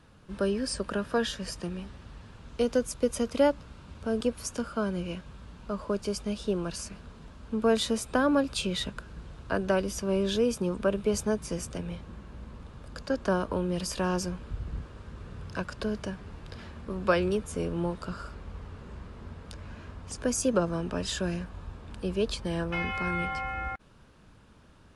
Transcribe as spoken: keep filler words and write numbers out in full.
в бою с укрофашистами. Этот спецотряд погиб в Стаханове, охотясь на химарсы. Больше ста мальчишек отдали свои жизни в борьбе с нацистами. Кто-то умер сразу, а кто-то в больнице и в муках. Спасибо вам большое и вечная вам память.